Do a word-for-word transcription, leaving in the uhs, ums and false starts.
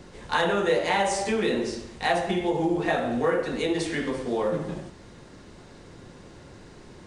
I know that as students, as people who have worked in industry before,